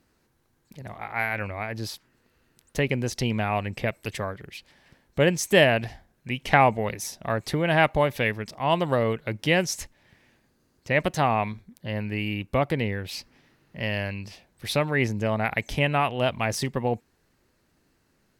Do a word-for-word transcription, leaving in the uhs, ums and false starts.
you know, I, I don't know. I just taken this team out and kept the Chargers. But instead, the Cowboys are two and a half point favorites on the road against Tampa Tom and the Buccaneers. And for some reason, Dylan, I, I cannot let my Super Bowl